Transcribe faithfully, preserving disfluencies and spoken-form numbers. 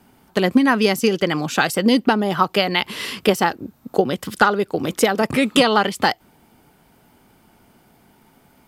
Että minä vien silti ne mun shaiset. Nyt mä menen hakemaan ne kesäkumit, talvikumit sieltä kellarista.